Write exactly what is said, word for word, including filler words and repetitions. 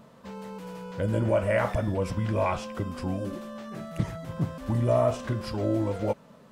And then what happened was we lost control. We lost control of what